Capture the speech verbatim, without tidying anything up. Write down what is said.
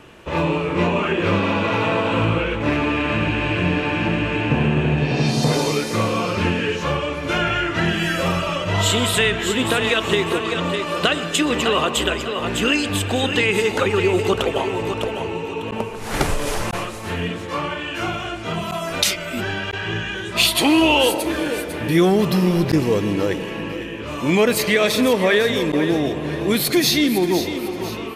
神聖ブリタニア帝国だいきゅうじゅうはちだい唯一皇帝陛下よりお言葉。人は平等ではない。生まれつき足の速い者を、美しい者を